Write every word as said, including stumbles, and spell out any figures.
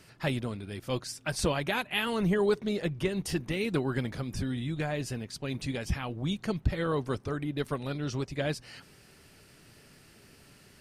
How you doing today, folks? So I got Alan here with me again today that we're going to come through you guys and explain to you guys how we compare over thirty different lenders with you guys.